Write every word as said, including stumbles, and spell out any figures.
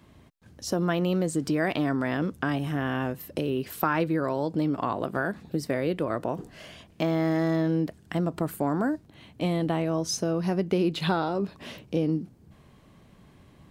So my name is Adira Amram. I have a five-year-old named Oliver, who's very adorable. And I'm a performer, and I also have a day job in